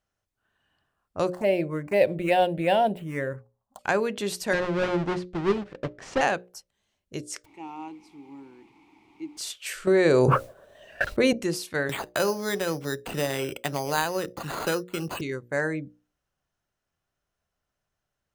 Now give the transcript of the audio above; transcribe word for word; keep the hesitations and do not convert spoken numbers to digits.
Okay, we're getting beyond beyond here. I would just turn away in disbelief, except it's God's word. It's true. Read this verse over and over today and allow it to soak into your very